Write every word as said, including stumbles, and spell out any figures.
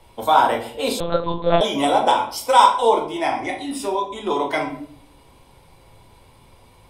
fare e sottolinea la da straordinaria il, suo, il loro campo.